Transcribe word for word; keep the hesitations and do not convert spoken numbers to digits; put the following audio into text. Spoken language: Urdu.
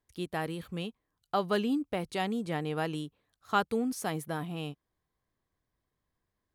کی تاریخ میں اولین پہچانی جانے والی خاتون سائنسداں ہیں ۔